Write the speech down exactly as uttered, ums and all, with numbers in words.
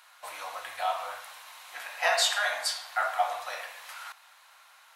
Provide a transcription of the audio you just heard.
viola da gamba, and strings are probably played.